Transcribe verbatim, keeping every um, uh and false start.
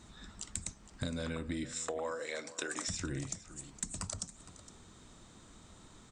And then it would be four and thirty-three.